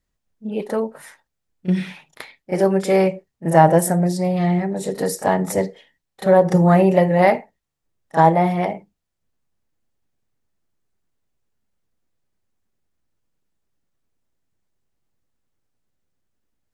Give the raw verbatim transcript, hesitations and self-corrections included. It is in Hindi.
ये तो ये तो मुझे ज्यादा समझ नहीं आया है। मुझे तो इसका आंसर थोड़ा धुआं ही लग रहा है, काला है।